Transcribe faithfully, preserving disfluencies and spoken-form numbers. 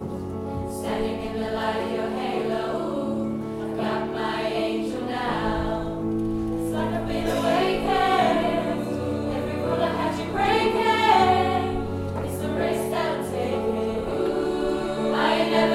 Standing in the light of your halo, I've got my angel now. It's like I've been awakened. Every rule I had you breaking. It's the race that I'm taking. I ain't never